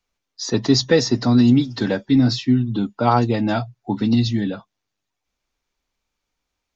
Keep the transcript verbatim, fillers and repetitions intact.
Cette espèce est endémique de la péninsule de Paraguaná au Venezuela.